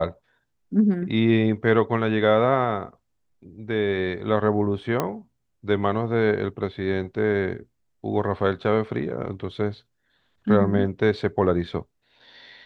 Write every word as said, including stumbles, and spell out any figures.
Ujú. Y, pero con la llegada de la revolución de manos del presidente Hugo Rafael Chávez Frías, entonces Ujú. realmente se polarizó.